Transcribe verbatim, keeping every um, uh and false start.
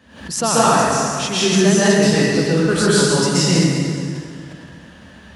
Besides, she resented the personal tin.